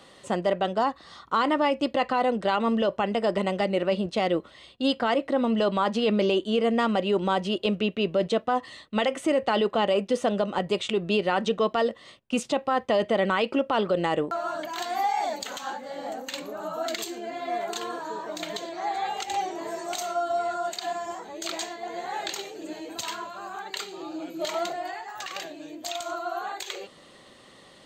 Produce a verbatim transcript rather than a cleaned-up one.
సందర్భంగా ఆనవాయితీ ప్రకారం గ్రామంలో పండగ ఘనంగా నిర్వహించారు. ఈ కార్యక్రమంలో మాజీ ఎమ్మెల్యే ఈరన్న మరియు మాజీ ఎంపీపీ బొజ్జప్ప, మడకశిర తాలూకా రైతు సంఘం అధ్యక్షులు బి రాజగోపాల్, కిష్టప్ప తదితర నాయకులు పాల్గొన్నారు.